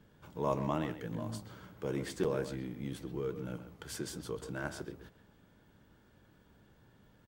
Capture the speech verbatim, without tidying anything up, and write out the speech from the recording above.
A lot of money had been lost, but he still, as you use the word, you know, persistence or tenacity.